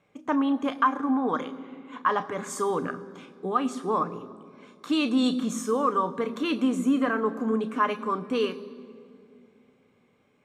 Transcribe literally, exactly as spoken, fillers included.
direttamente al rumore, alla persona o ai suoni. Chiedi chi sono, perché desiderano comunicare con te.